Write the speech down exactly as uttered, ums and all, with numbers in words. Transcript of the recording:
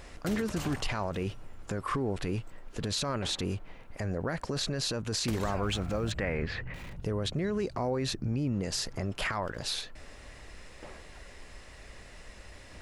Under the brutality, the cruelty, the dishonesty, and the recklessness of the sea robbers of those days, there was nearly always meanness and cowardice.